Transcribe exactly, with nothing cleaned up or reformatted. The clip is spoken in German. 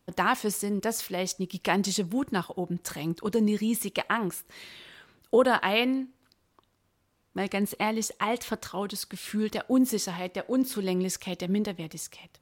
dafür sind, dass vielleicht eine gigantische Wut nach oben drängt oder eine riesige Angst oder ein, mal ganz ehrlich, altvertrautes Gefühl der Unsicherheit, der Unzulänglichkeit, der Minderwertigkeit.